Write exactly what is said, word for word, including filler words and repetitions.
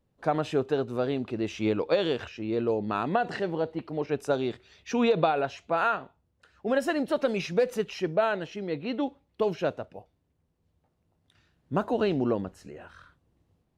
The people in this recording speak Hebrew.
כמה שיותר דברים כדי שיהיה לו ערך, שיהיה לו מעמד חברתי כמו שצריך, שהוא יהיה בעל השפעה. הוא מנסה למצוא את המשבצת שבה אנשים יגידו, טוב שאתה פה. מה קורה אם הוא לא מצליח?